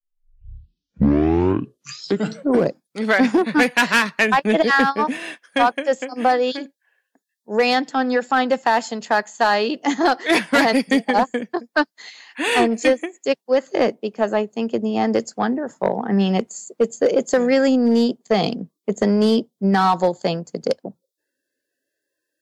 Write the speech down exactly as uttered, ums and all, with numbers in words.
Stick to it. Right. Type it out. Talk to somebody. Rant on your Find a Fashion Truck site. and, uh, and just stick with it, because I think in the end it's wonderful. I mean, it's it's it's a really neat thing. It's a neat, novel thing to do.